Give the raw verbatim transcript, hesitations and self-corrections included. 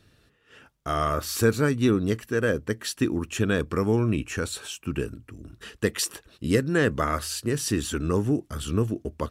a seřadil některé texty určené pro volný čas studentům. Text jedné básně si znovu a znovu opakoval